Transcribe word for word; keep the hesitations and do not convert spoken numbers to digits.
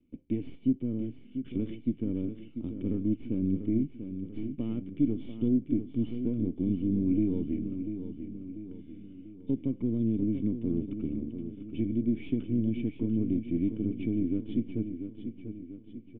pěstitele, šlechtitele a producenty zpátky do stoupu pustého konzumu liovin. Opakovaně dlužno podotknout, že kdyby všechny naše komodity vykročily za třicet